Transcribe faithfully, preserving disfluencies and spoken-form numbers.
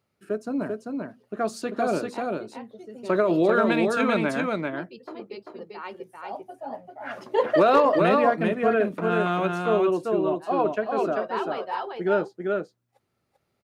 fits in there. Fits in there. Look how sick that is. That is. So I got a Warrior Mini two in there. Two in there. Well, well, maybe I can maybe put, I can it, put it. No, it's still a little too low. Oh, check this out. That way, that way. Look at this. Look at this.